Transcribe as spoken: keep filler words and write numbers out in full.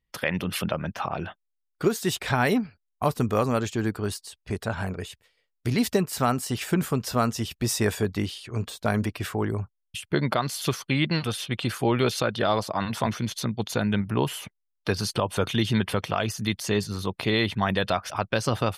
Trend und fundamental. Grüß dich, Kai. Aus dem Börsenradiostudio grüßt Peter Heinrich. Wie lief denn zwanzig fünfundzwanzig bisher für dich und dein Wikifolio? Ich bin ganz zufrieden. Das Wikifolio ist seit Jahresanfang fünfzehn Prozent im Plus. Das ist, glaube ich, verglichen mit Vergleichsindizes ist es okay. Ich meine, der DAX hat besser